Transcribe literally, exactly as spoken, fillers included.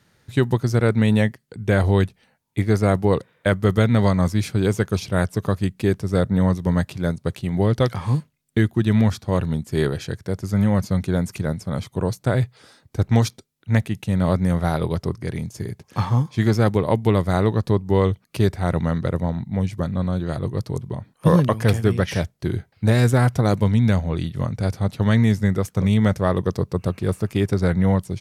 jobbak az eredmények, de hogy igazából ebbe benne van az is, hogy ezek a srácok, akik kétezer-nyolcban meg kilencben kim voltak, aha. ők ugye most harminc évesek, tehát ez a nyolcvankilenc-kilencvenes korosztály, tehát most neki kéne adni a válogatott gerincét. Aha. És igazából abból a válogatottból két-három ember van most benne a nagy válogatottban. A, a kezdőbe kettő. De ez általában mindenhol így van. Tehát ha megnéznéd azt a német válogatottat, aki azt a kétezer-nyolcas